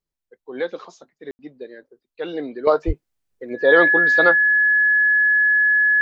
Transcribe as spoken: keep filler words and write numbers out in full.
الكليات الخاصه كتير جدا. يعني انت بتتكلم دلوقتي ان تقريبا كل سنه